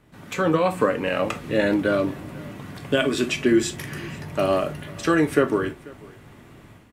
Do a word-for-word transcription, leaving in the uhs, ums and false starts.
turned off right now, and um, that was introduced uh, starting February.